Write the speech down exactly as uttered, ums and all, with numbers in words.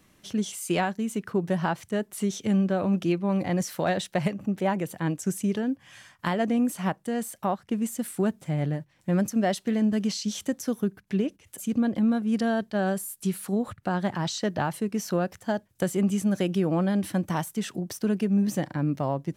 sehr risikobehaftet, sich in der Umgebung eines feuerspeienden Berges anzusiedeln. Allerdings hat es auch gewisse Vorteile. Wenn man zum Beispiel in der Geschichte zurückblickt, sieht man immer wieder, dass die fruchtbare Asche dafür gesorgt hat, dass in diesen Regionen fantastisch Obst- oder Gemüseanbau